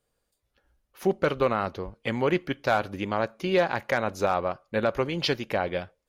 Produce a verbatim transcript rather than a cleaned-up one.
Fu perdonato e morì più tardi di malattia a Kanazawa, nella provincia di Kaga.